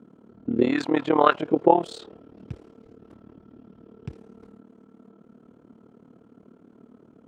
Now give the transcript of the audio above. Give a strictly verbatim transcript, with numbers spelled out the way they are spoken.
these medium electrical posts.